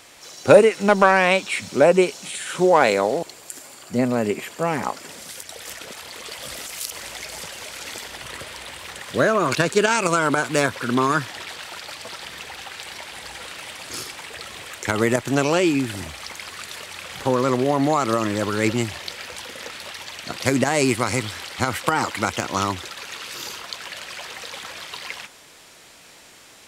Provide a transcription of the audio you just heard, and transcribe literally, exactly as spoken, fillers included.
Put it in the branch, let it swell, then let it sprout. Well, I'll take it out of there about day after tomorrow. Cover it up in the leaves. Pour a little warm water on it every evening. About two days, we'll have sprouts about that long.